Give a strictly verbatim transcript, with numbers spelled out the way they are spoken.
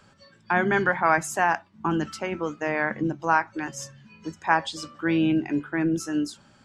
I remember how I sat on the table there in the blackness, with patches of green and crimsons